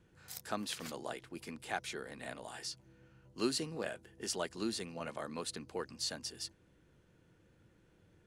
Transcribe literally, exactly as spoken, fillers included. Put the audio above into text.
comes from the light we can capture and analyze. Losing Webb is like losing one of our most important senses.